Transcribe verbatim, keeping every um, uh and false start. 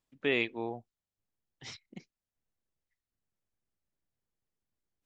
Pegou.